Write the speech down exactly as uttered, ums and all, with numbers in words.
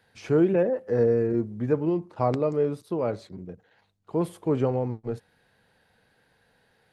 Şöyle e, bir de bunun tarla mevzusu var şimdi. Koskocaman